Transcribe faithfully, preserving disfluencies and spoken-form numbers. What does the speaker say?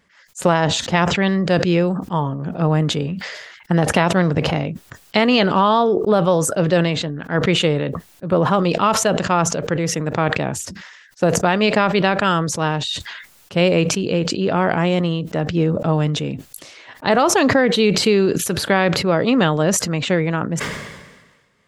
slash Catherine W. Ong, O N G. And that's Catherine with a K. Any and all levels of donation are appreciated. It will help me offset the cost of producing the podcast. So that's buymeacoffee.com slash K A T H E R I N E W O N G. I'd also encourage you to subscribe to our email list to make sure you're not missing